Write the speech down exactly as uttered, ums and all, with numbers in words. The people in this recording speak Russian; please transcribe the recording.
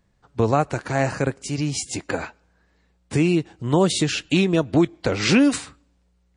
была такая характеристика. Ты носишь имя, будь то жив,